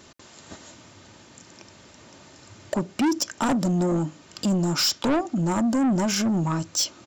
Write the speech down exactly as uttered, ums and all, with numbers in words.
купить одно и на что надо нажимать